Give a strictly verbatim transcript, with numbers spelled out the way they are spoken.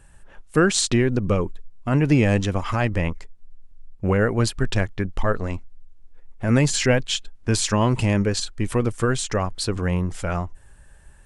First steered the boat under the edge of a high bank, where it was protected partly, and they stretched the strong canvas before the first drops of rain fell.